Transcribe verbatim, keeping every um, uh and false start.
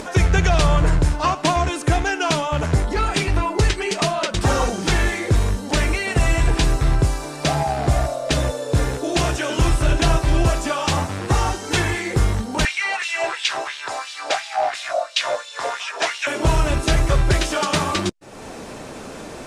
Think they're gone, our party's coming on. You're either with me or don't me. Bring it in. Would you loosen up? Would you hug me? Bring it in. They wanna take a picture.